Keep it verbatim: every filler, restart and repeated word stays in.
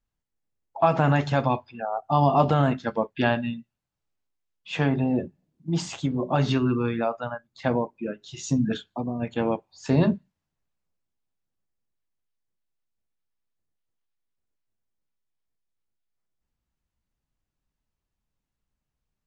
Adana kebap ya. Ama Adana kebap yani şöyle mis gibi acılı böyle Adana bir kebap ya. Kesindir Adana kebap. Senin?